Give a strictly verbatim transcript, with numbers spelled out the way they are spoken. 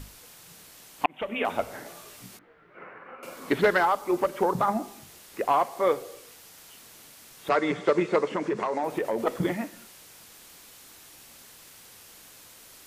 हम सभी आहत हैं। इसलिए मैं आपके ऊपर छोड़ता हूं कि आप सारी सभी सदस्यों की भावनाओं से अवगत हुए हैं।